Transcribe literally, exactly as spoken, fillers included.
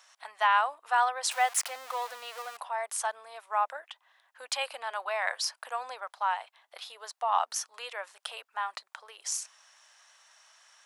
And thou, valorous redskin, golden eagle, inquired suddenly of Robert, who, taken unawares, could only reply that he was Bobs, leader of the Cape Mounted Police.